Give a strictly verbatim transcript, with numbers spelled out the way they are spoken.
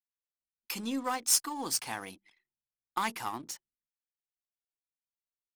Can you write scores, Carrie? I can't.